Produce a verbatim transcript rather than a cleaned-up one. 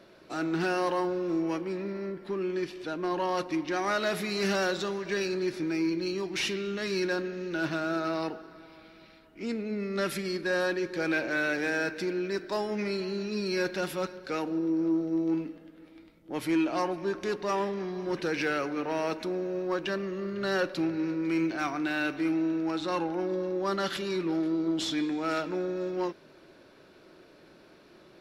أنهارا ومن كل الثمرات جعل فيها زوجين اثنين يغشي الليل النهار إن في ذلك لآيات لقوم يتفكرون وفي الأرض قطع متجاورات وجنات من أعناب وزرع ونخيل صنوان